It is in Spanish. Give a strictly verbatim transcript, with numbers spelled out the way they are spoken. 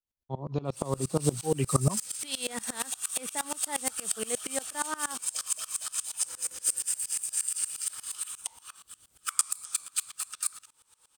como de las favoritas del público, ¿no? Sí, ajá. Esta muchacha que fue y le pidió trabajo.